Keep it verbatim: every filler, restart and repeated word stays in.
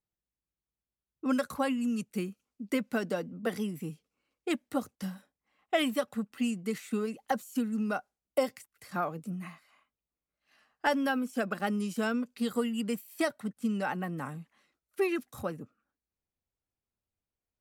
On ne croit limiter des périodes brisées. Et pourtant, elles accomplissent des choses absolument extraordinaires. Un homme sobre, un homme qui relie les cinq continents à la nage, Philippe Croizon.